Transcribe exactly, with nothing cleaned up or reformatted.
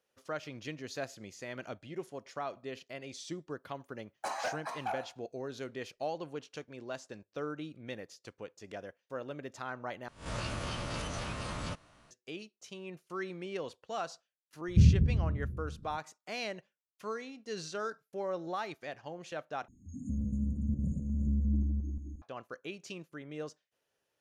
refreshing ginger sesame salmon, a beautiful trout dish, and a super comforting shrimp and vegetable orzo dish, all of which took me less than thirty minutes to put together. For a limited time right now, eighteen free meals plus free shipping on your first box and free dessert for life at homechef dot com. On for eighteen free meals.